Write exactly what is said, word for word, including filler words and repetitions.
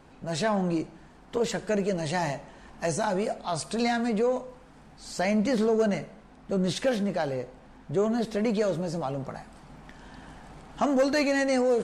नशा होंगी तो शक्कर की नशा है। ऐसा अभी ऑस्ट्रेलिया में जो साइंटिस्ट लोगों ने जो निष्कर्ष निकाले, जो उन्होंने स्टडी किया, उसमें से मालूम पड़ा है। हम बोलते हैं कि नहीं नहीं वो